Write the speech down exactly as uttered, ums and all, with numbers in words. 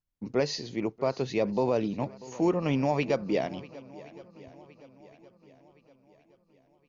Complessi sviluppatosi a Bovalino furono i nuovi gabbiani.